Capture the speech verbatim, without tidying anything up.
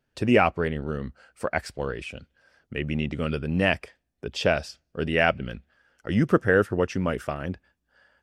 to the operating room for exploration. Maybe you need to go into the neck, the chest, or the abdomen. Are you prepared for what you might find?